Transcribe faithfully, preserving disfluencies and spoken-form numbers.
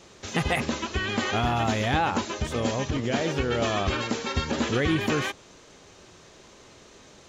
uh, yeah. So I hope you guys are uh, ready for